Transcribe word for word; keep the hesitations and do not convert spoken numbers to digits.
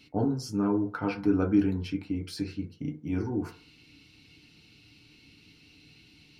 On znał każdy labiryncik jej psychiki i rów